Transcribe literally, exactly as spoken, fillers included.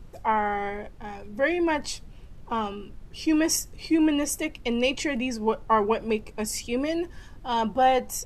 are uh, very much um, humus, humanistic in nature. These w- are what make us human. Uh, but